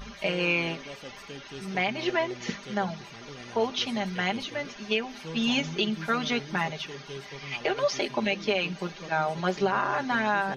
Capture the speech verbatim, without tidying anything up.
é, management, não, coaching and management, e eu fiz em project management. Eu não sei como é que é em Portugal, mas lá na,